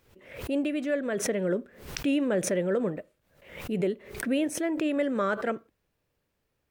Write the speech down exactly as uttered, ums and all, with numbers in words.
Individual മത്സരങ്ങളും team മത്സരങ്ങളുമുണ്ട്. ഇതിൽ Queensland ടീമിൽ മാത്രം